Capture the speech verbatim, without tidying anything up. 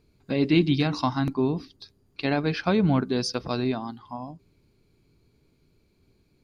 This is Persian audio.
و عده‌ای دیگر خواهند گفت که روش‌های مورد استفاده آنها